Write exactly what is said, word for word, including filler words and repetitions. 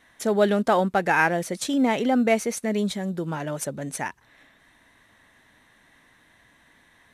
Sa walong taong pag-aaral sa China, ilang beses na rin siyang dumalaw sa bansa.